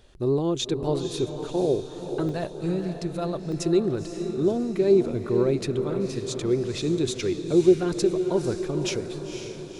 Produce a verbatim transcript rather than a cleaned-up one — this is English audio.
The large deposits of coal and their early development in England long gave a great advantage to English industry over that of other countries.